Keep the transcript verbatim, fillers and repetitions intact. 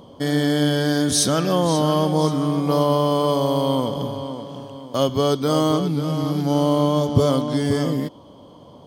سلام الله أبدا ما بقي